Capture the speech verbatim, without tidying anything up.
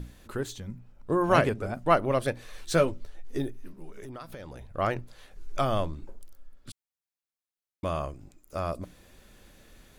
Christian. Right. I get that. Right. What I'm saying. So in, in my family, right, um, uh, uh,